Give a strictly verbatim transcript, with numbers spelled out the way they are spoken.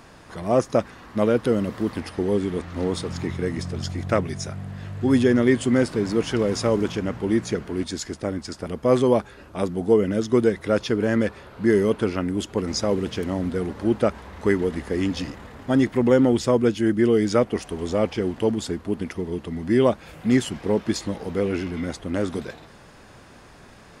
Lasta naleteo je na putničko vozilo novosadskih registarskih tablica. Uviđaj na licu mesta izvršila je saobraćajna policija policijske stanice Stara Pazova, a zbog ove nezgode kraće vreme bio je otežan i usporen saobraćaj na ovom delu puta koji vodi ka Inđiji. Manjih problema u saobraćaju bilo je i zato što vozači autobusa i putničkog automobila nisu propisno obeležili mesto nezgode.